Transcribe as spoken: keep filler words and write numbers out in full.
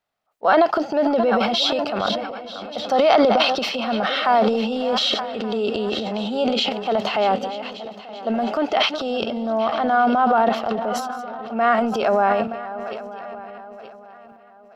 وأنا كنت مذنبة بهالشي كمان. الطريقة اللي بحكي فيها مع حالي هي اللي يعني هي اللي شكلت حياتي. لما كنت أحكي إنه أنا ما بعرف ألبس، ما عندي أواعي،